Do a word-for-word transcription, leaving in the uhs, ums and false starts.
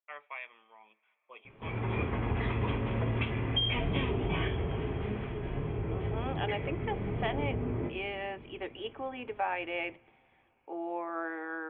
Clarify if I'm wrong, but you've got... Mm-hmm. And I think the Senate is either equally divided or